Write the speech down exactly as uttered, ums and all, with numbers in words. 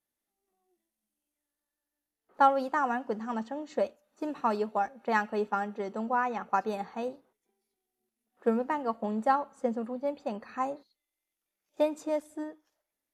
倒入一大碗滚烫的生水，浸泡一会儿，这样可以防止冬瓜氧化变黑。准备半个红椒，先从中间片开，先切丝，